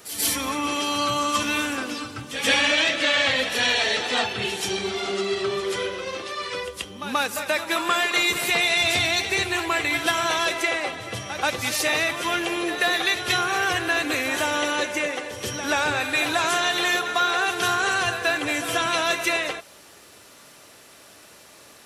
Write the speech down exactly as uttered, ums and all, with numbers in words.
मस्तक मणि से दिन मणि लाजे, अतिशय कुंडल कानन राजे, लाल लाल पाना तन साजे।